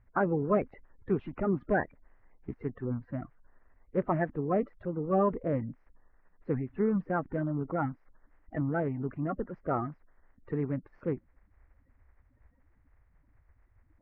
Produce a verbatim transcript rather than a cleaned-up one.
I will wait till she comes back, he said to himself, if I have to wait till the world ends. So he threw himself down on the grass and lay looking up at the stars till he went to sleep.